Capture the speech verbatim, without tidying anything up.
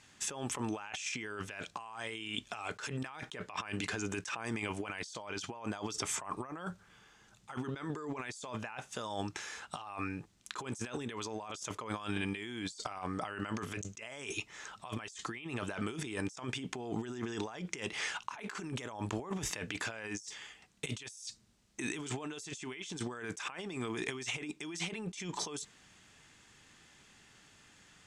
film from last year that I uh, could not get behind because of the timing of when I saw it as well, and that was The Front Runner. I remember when I saw that film, um, coincidentally, there was a lot of stuff going on in the news. Um, I remember the day of my screening of that movie, and some people really, really liked it. I couldn't get on board with it because it just, it was one of those situations where the timing, it was, it was hitting, it was hitting too close